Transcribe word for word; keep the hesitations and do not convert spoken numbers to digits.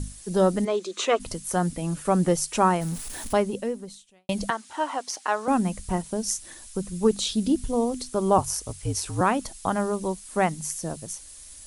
The Bourbonnais detracted something from this triumph by the overstrained and perhaps ironic pathos with which he deplored the loss of his right honourable friend's service.